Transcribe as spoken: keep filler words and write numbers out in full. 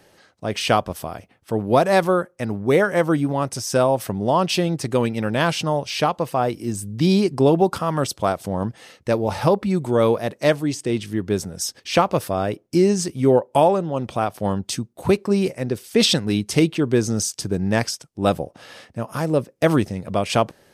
like Shopify. For whatever and wherever you want to sell, from launching to going international, Shopify is the global commerce platform that will help you grow at every stage of your business. Shopify is your all-in-one platform to quickly and efficiently take your business to the next level. Now, I love everything about Shopify.